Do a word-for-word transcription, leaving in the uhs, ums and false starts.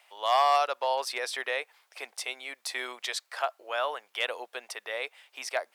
A lot of balls yesterday. Continued to just cut well and get open today. He's got